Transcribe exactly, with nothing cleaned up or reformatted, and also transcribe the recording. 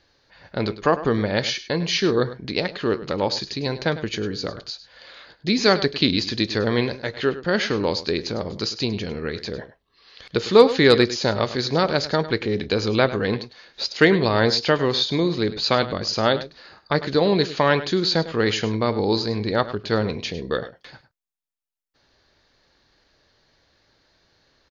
and the proper mesh ensure the accurate velocity and temperature results. These are the keys to determine accurate pressure loss data of the steam generator. The flow field itself is not as complicated as a labyrinth. Streamlines travel smoothly side by side. I could only find two separation bubbles in the upper turning chamber.